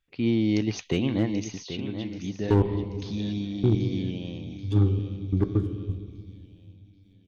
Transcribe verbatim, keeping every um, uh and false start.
que eles têm, né, nesse estilo de vida que